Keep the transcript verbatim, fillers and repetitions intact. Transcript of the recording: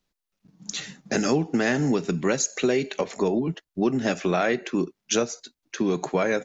An old man with a breastplate of gold wouldn't have lied to just to acquire